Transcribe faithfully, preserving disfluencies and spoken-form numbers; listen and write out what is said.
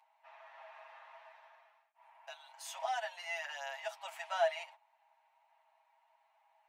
السؤال اللي يخطر في بالي